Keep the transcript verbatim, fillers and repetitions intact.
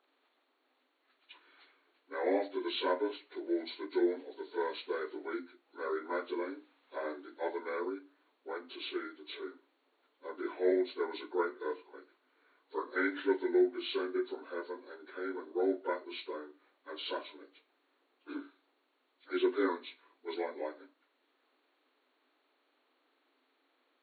Now after the Sabbath, towards the dawn of the first day of the week, Mary Magdalene and the other Mary went to see the tomb. And behold, there was a great earthquake. For an angel of the Lord descended from heaven and came and rolled back the stone and sat on it. His appearance was like lightning.